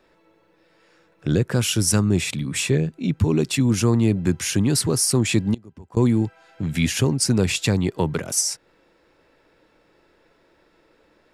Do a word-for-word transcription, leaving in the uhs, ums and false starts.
Lekarz zamyślił się i polecił żonie, by przyniosła z sąsiedniego pokoju wiszący na ścianie obraz.